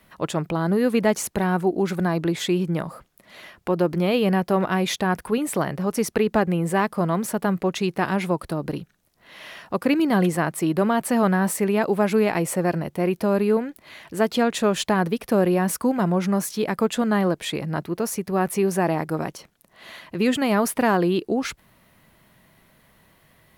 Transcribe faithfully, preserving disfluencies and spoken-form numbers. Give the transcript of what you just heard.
o čom plánujú vydať správu už v najbližších dňoch. Podobne je na tom aj štát Queensland, hoci s prípadným zákonom sa tam počíta až v októbri. O kriminalizácii domáceho násilia uvažuje aj Severné teritórium, zatiaľ čo štát Viktória skúma možnosti, ako čo najlepšie na túto situáciu zareagovať. V Južnej Austrálii už